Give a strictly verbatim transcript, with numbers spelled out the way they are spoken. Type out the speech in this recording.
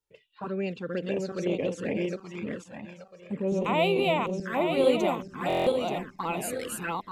How do we interpret this? What do you guys think? What do you guys think? I yeah, I really don't. I really don't. Honestly, so.